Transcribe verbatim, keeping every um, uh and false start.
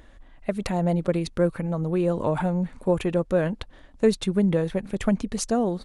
Every time anybody's broken on the wheel or hung, quartered or burnt, those two windows went for twenty pistoles.